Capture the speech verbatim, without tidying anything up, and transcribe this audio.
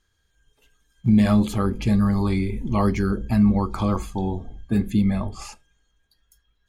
Males are generally larger and more colorful than females.